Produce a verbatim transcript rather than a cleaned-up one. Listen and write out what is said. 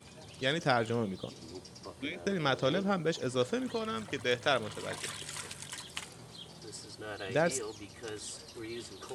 یعنی ترجمه میکنم. توی سری مطالب هم بهش اضافه میکنم که بهتر متوجه شید. در